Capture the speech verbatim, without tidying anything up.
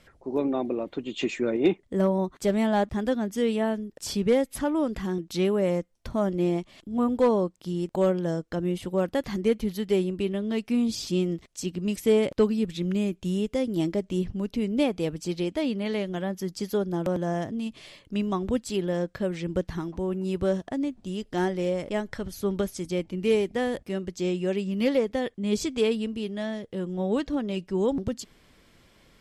그거 남불라 토지 치슈야이 로 자면라 단단한 주연 집에 차론탕 제외 토네 원고기 걸러 감유슈거다 단대 뒤주대 인비는 의균신 지금 믹세 독입림네 디다 년가디 무투네 대버지레다 이내래 ngaranzu 지조 나로라 니 민망부지러 커림부 당부 니버 아니 디간레 양컵솜버 시제 딘데다 겸버제 요리 이내래다 내시대 인비는 ng오토네 교 무부지